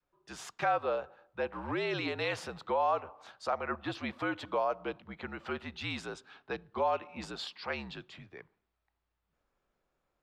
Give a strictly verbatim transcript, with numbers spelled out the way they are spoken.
discover that really, in essence, God, so I'm going to just refer to God, but we can refer to Jesus, that God is a stranger to them.